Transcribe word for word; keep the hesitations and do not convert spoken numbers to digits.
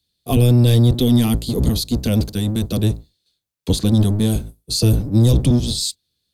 ale není to nějaký obrovský trend, který by tady v poslední době se měl tu